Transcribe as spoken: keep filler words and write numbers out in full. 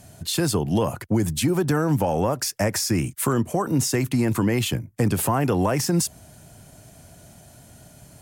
chiseled look with Juvederm Volux X C for important safety information and to find a licensed